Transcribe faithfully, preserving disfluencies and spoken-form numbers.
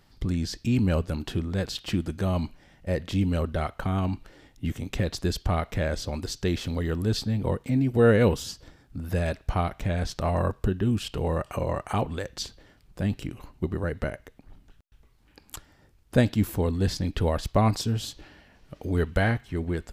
please email them to let's chew the gum at gmail dot com. You can catch this podcast on the station where you're listening or anywhere else that podcasts are produced or, or outlets. Thank you. We'll be right back. Thank you for listening to our sponsors. We're back. You're with